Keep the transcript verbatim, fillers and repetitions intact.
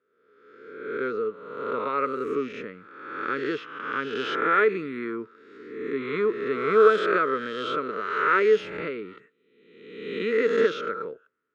the, the bottom of the food chain. I'm just, I'm describing you, the, U, the U S government is some of the highest paid, egotistical,